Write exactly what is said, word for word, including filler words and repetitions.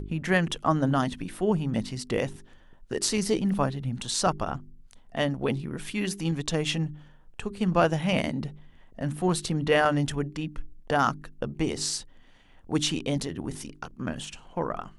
He dreamt on the night before he met his death that Caesar invited him to supper, and when he refused the invitation, took him by the hand and forced him down into a deep, dark abyss, which he entered with the utmost horror.